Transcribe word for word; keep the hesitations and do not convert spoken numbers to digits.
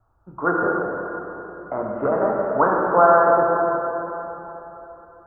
Griffiths and Janice Winflag